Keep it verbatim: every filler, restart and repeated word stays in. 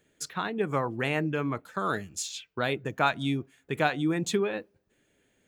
It's kind of a random occurrence, right? That got you that got you into it?